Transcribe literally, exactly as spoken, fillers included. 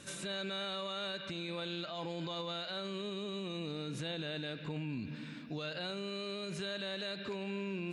السماوات والأرض وأنزل لكم وأنزل لكم